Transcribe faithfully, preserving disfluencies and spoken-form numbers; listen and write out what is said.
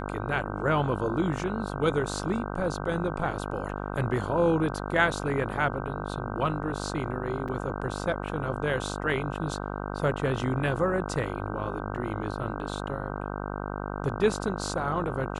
in that realm of illusions whither sleep has been the passport, and behold its ghastly inhabitants and wondrous scenery with a perception of their strangeness such as you never attain while the dream is undisturbed. The distant sound of a